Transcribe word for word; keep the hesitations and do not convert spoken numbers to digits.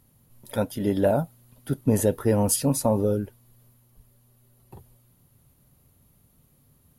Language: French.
Quand il est là, toutes mes appréhensions s'envolent.